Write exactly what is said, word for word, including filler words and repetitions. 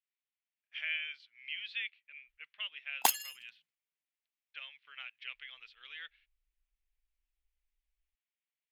has music, and it probably has, I'm probably just dumb for not jumping on this earlier.